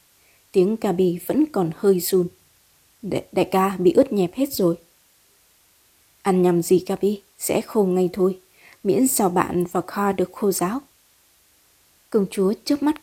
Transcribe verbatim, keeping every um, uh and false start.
Tiếng Gabi vẫn còn hơi run. Đại, đại ca bị ướt nhẹp hết rồi. Ăn nhầm gì Gabi, sẽ khô ngay thôi, miễn sao bạn và Carl được khô ráo. Công chúa chớp mắt